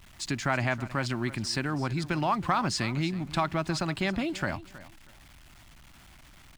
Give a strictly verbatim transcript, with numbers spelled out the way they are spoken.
to try to have the president reconsider what he's been long promising. He talked about this on the campaign trail.